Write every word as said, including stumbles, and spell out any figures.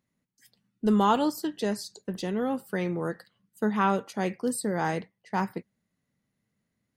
The model suggests a general framework for how triglyceride trafficking is managed.